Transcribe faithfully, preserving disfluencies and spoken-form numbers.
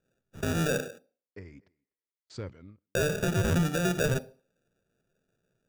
eight, seven,